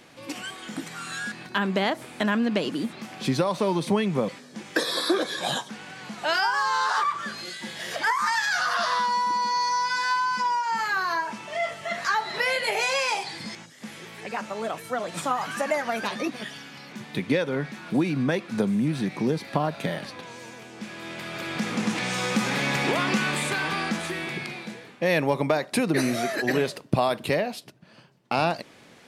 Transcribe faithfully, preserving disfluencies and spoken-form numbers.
I'm Beth, and I'm the baby. She's also the swing vote. Got the little frilly socks and everything. Together, we make the Music List Podcast. And welcome back to the Music List Podcast. I